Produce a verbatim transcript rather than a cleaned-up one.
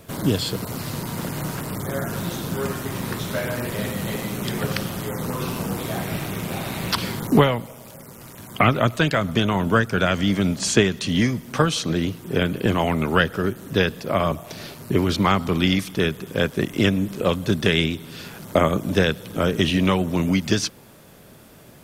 Yes, sir. Mayor, this is where we can expect it, and, and give us your personal reaction. Well, I, I think I've been on record. I've even said to you personally, and, and on the record, that uh, it was my belief that at the end of the day, uh, that, uh, as you know, when we dis